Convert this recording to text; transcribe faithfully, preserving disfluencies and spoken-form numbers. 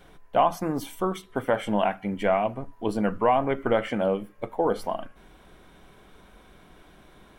Dawson's first professional acting job was in a Broadway production of A Chorus Line.